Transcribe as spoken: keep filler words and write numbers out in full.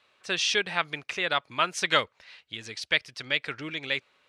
should have been cleared up months ago. He is expected to make a ruling later